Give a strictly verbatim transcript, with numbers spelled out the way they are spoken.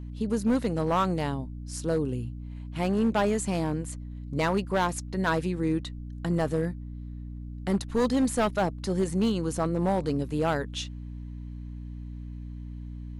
He was moving along now, slowly, hanging by his hands. Now he grasped an ivy root, another, and pulled himself up till his knee was on the molding of the arch.